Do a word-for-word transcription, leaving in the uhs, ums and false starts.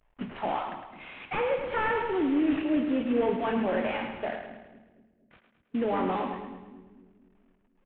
talk. And the stars will usually give you a one-word answer. Normal,